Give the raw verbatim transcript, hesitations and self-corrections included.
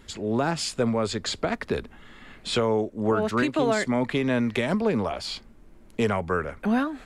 less than was expected. So we're well, drinking, smoking, and gambling less in Alberta. Well,